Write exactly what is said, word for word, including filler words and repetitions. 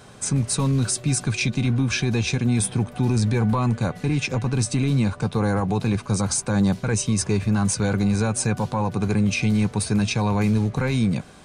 санкционных списков четыре бывшие дочерние структуры Сбербанка. Речь о подразделениях, которые работали в Казахстане. Российская финансовая организация попала под ограничение после начала войны в Украине.